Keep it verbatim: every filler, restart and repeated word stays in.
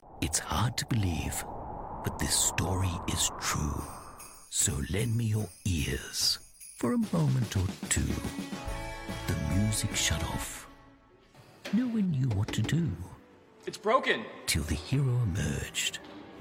It's hard to believe, but this story is true. So lend me your ears for a moment or two. The music shut off. No one knew what to do. It's broken! Till the hero emerged.